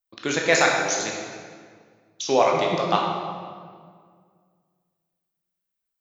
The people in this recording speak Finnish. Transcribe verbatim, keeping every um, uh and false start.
Mutta kyllä se kesäkuussa sitten suorakin tota,